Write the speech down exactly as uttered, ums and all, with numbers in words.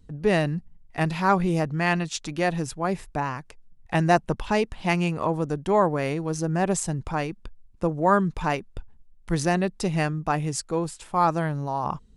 had been and how he had managed to get his wife back, and that the pipe hanging over the doorway was a medicine pipe, the worm pipe, presented to him by his ghost father-in-law.